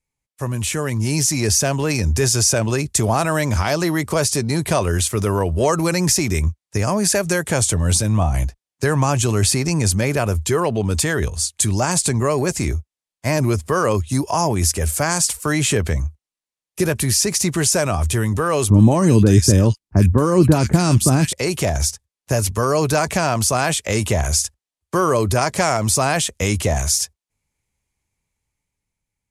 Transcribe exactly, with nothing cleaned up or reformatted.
From ensuring easy assembly and disassembly to honoring highly requested new colors for their award-winning seating, they always have their customers in mind. Their modular seating is made out of durable materials to last and grow with you. And with Burrow, you always get fast, free shipping. Get up to sixty percent off during Burrow's Memorial Day sale at burrow.com slash ACAST. That's burrow.com slash ACAST. burrow.com slash ACAST.